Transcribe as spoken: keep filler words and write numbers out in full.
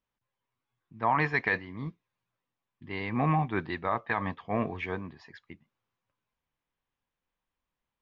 Dans les académies, des moments de débat permettront aux jeunes de s'exprimer.